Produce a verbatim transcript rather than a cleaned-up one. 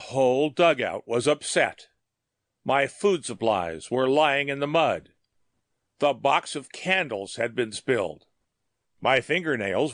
whole dugout was upset. My food supplies were lying in the mud. The box of candles had been spilled. My fingernails